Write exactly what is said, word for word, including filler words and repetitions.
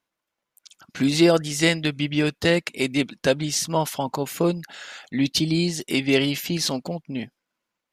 Plusieurs dizaines de bibliothèques et d'établissements francophones l'utilisent et vérifient son contenu.